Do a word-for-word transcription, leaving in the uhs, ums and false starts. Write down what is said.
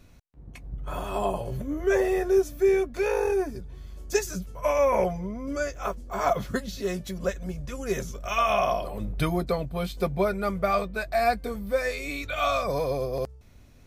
Oh man, this feel good. This is, oh man, I, I appreciate you letting me do this. Oh, don't do it, don't push the button I'm about to activate. Oh.